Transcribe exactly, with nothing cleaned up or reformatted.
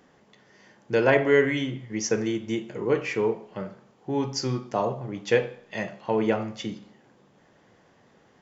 the library recently did a roadshow on Hu Tsu Tau Richard and Owyang Chi